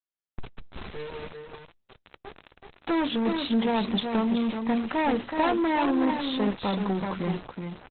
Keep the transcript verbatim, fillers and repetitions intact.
Тоже очень рада, что у меня есть такая самая лучшая по букве.